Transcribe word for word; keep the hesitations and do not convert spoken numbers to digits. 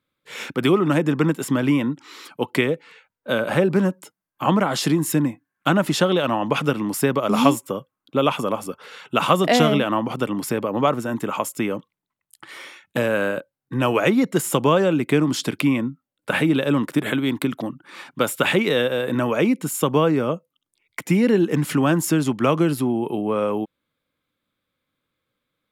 بدي أقول إنه هيدي البنت اسمها لين. أوكي آه هاي البنت عمرها عشرين سنة. أنا في شغلي أنا عم بحضر المسابقة لاحظتها. لا لحظة لحظة لاحظت ايه. شغلي أنا عم بحضر المسابقة ما بعرف إذا أنت لاحظتيها. آه نوعية الصبايا اللي كانوا مشتركين تحية لهم كتير حلوين كلكم بس تحية آه نوعية الصبايا كتير الانفلونسرز وبلوجرز و, و...